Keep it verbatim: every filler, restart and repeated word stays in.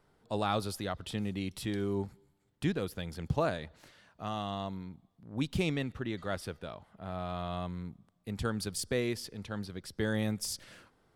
allows us the opportunity to do those things and play. Um, we came in pretty aggressive, though, um, in terms of space, in terms of experience.